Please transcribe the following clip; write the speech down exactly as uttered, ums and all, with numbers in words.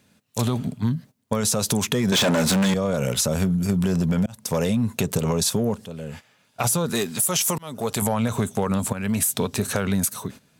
Och då, mm. Var det så här stor steg du kände, så nu gör jag det? Så här, hur, hur blev det bemött? Var det enkelt eller var det svårt? Eller? Alltså, det, först får man gå till vanliga sjukvården och få en remiss då till Karolinska sjuk,